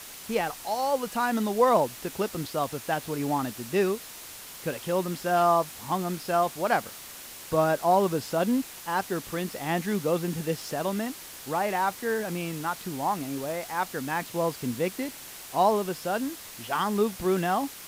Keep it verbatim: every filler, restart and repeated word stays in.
He had all the time in the world to clip himself if that's what he wanted to do. Could have killed himself, hung himself, whatever. But all of a sudden, after Prince Andrew goes into this settlement, right after, I mean, not too long anyway, after Maxwell's convicted, all of a sudden, Jean-Luc Brunel